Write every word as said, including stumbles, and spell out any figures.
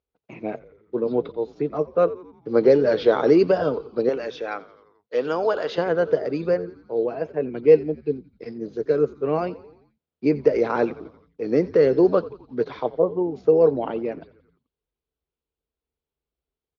إحنا كنا متخصصين أكتر في مجال الأشعة، ليه بقى مجال الأشعة؟ لإن هو الأشعة ده تقريبًا هو أسهل مجال ممكن إن الذكاء الاصطناعي يبدأ يعالجه، لإن أنت يا دوبك بتحفظه صور معينة.